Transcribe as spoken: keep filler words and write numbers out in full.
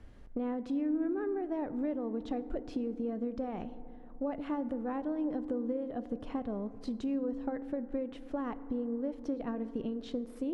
Now do you remember that riddle which I put to you the other day? What had the rattling of the lid of the kettle to do with Hartford Bridge Flat being lifted out of the ancient sea?